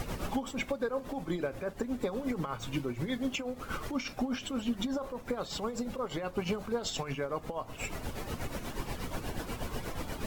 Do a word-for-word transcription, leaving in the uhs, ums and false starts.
Cursos poderão cobrir até trinta e um de março de dois mil e vinte e um os custos de desapropriações em projetos de ampliações de aeroportos.